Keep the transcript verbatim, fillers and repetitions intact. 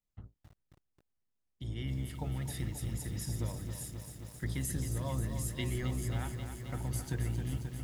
E ele ficou muito feliz em receber esses dólares, porque esses dólares ele ia usar para construir